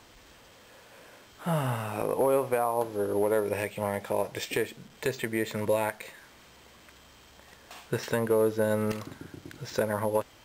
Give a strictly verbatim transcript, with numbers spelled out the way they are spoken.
the oil valve, or whatever the heck you want to call it, distri distribution black. This thing goes in the center hole.